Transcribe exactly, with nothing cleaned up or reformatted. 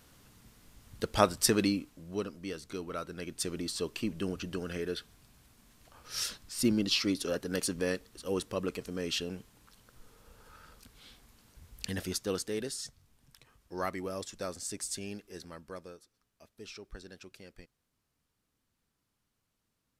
the positivity wouldn't be as good without the negativity. So keep doing what you're doing, haters. See me in the streets or at the next event. It's always public information. And if you're still a status, Robbie Wells two thousand sixteen is my brother's official presidential campaign.